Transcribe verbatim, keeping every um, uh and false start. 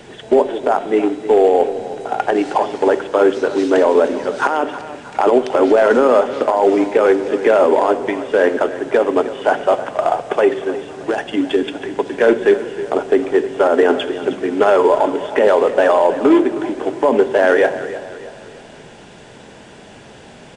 What does that mean for uh, any possible exposure that we may already have had? And also, where on earth are we going to go? I've been saying, has the government set up uh, places, refuges for people to go to? And I think it's, uh, the answer is simply no, on the scale that they are moving people from this area